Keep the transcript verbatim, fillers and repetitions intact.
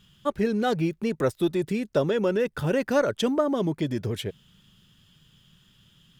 આ ફિલ્મના ગીતની પ્રસ્તુતિથી તમે મને ખરેખર અચંબામાં મૂકી દીધો છે!